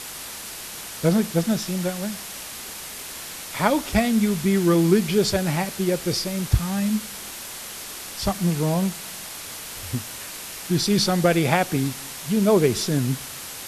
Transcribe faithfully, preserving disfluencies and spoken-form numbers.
Doesn't it, doesn't it seem that way? How can you be religious and happy at the same time? Something's wrong. You see somebody happy, you know they sinned.